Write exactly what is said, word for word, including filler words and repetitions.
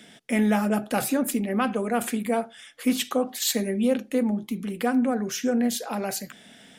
En la adaptación cinematográfica, Hitchcock se divierte multiplicando alusiones a la sexualidad.